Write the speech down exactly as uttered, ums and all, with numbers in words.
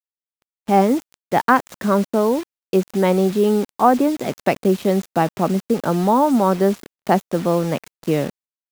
Hence, the Arts Council is managing audience expectations by promising a more modest festival next year.